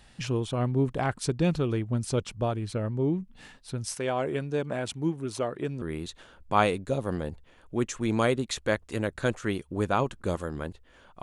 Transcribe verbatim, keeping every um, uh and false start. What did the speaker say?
Angels are moved accidentally when such bodies are moved, since they are in them as movers are in them. By a government, which we might expect in a country without government,